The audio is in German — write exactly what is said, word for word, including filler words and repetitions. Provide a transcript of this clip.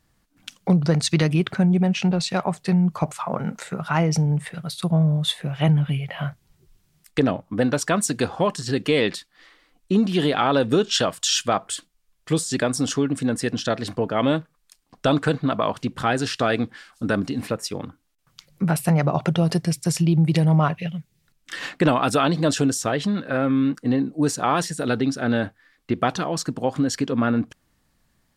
Und wenn es wieder geht, können die Menschen das ja auf den Kopf hauen. Für Reisen, für Restaurants, für Rennräder. Genau. Wenn das ganze gehortete Geld in die reale Wirtschaft schwappt, plus die ganzen schuldenfinanzierten staatlichen Programme, dann könnten aber auch die Preise steigen und damit die Inflation. Was dann ja aber auch bedeutet, dass das Leben wieder normal wäre. Genau, also eigentlich ein ganz schönes Zeichen. In den U S A ist jetzt allerdings eine Debatte ausgebrochen. Es geht um einen